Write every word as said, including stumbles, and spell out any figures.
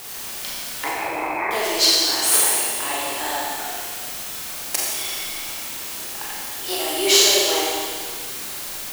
Para deixa last night, I, uh, you know, usually when